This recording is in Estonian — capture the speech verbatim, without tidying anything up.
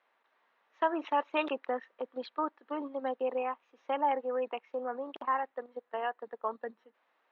Savisaar selgitas, et mis puutub üldnimekirja, siis selle järgi võidakse ilma mingi hääletamiseta jaotada kompensid.